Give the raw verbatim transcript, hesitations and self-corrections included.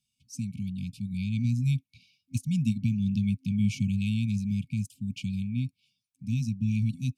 szinkronját fogja elemezni. Ezt mindig bemondom itt a műsor elején, ez már kezd furcsa lenni, de az a baj, hogy